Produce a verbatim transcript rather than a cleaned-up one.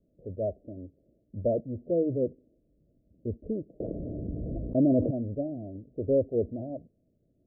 production. But you say that it peaks and then it comes down, so therefore it's not